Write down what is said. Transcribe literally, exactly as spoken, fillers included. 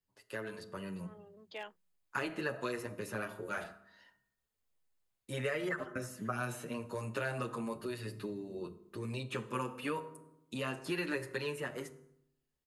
de que hablen español. en- Mm, ya. Ahí te la puedes empezar a jugar. Y de ahí ya vas, vas encontrando, como tú dices, tu, tu nicho propio y adquieres la experiencia. Es